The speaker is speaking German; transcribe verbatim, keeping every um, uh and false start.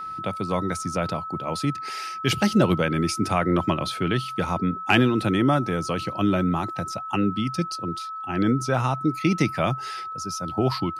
dafür sorgen, dass die Seite auch gut aussieht. Wir sprechen darüber in den nächsten Tagen nochmal ausführlich. Wir haben einen Unternehmer, der solche Online-Marktplätze anbietet und einen sehr harten Kritiker. Das ist ein Hochschulprofessor